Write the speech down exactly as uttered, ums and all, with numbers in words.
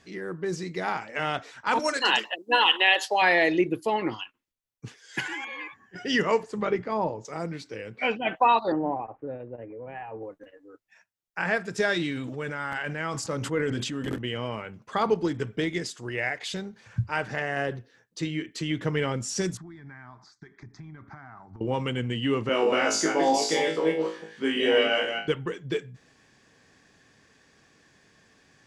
you're a busy guy. Uh, I I'm wanted not, to. I'm not. And that's why I leave the phone on. You hope somebody calls. I understand. That was my father-in-law. So I was like, well, whatever. I have to tell you, when I announced on Twitter that you were going to be on, probably the biggest reaction I've had to you to you coming on since we announced that Katina Powell, the woman in the U of L basketball scandal, the, uh, the, the